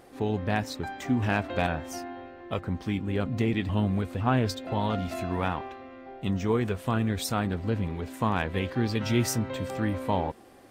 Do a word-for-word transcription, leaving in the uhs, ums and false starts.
full baths with two half baths. A completely updated home with the highest quality throughout. Enjoy the finer side of living with five acres adjacent to three falls.